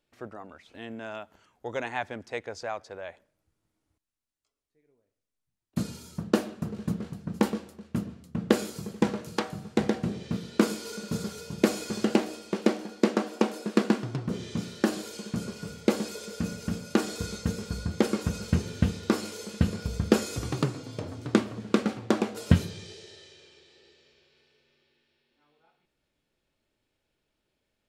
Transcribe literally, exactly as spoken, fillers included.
for drummers, and uh, we're going to have him take us out today.